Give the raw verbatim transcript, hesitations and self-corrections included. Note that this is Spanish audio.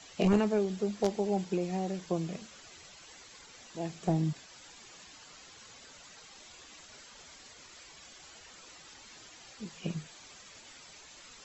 Es una pregunta un poco compleja de responder. Bastante. Okay.